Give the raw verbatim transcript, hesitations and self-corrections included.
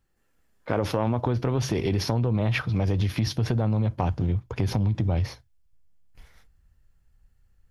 Cara, eu vou falar uma coisa pra você. Eles são domésticos, mas é difícil você dar nome a pato, viu? Porque eles são muito iguais.